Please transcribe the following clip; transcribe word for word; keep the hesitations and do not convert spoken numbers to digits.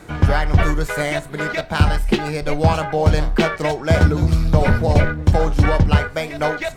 Drag them through the sands beneath the palace. Can you hear the water boiling? Cutthroat let loose. Don't quote, fold you up like banknotes.